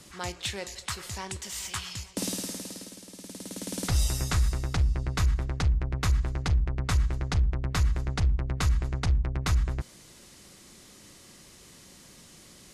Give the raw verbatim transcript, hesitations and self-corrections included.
My trip to fantasy.